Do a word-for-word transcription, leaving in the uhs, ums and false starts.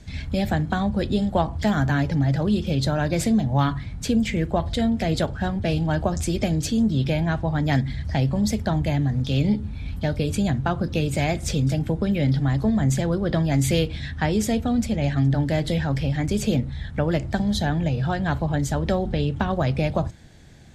呢一份包括英國、加拿大同埋土耳其在內嘅聲明話，簽署國將繼續向被外國指定遷移嘅阿富汗人提供適當嘅文件。有幾千人，包括記者、前政府官員同埋公民社會活動人士，喺西方撤離行動嘅最後期限之前，努力登上離開阿富汗首都被包圍嘅國